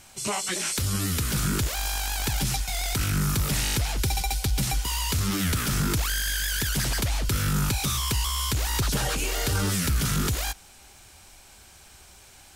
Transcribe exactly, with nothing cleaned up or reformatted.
Pop it.